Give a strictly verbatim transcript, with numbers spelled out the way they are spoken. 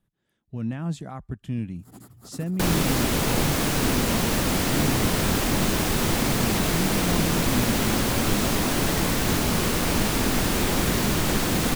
Well, now's your opportunity. Send me an email.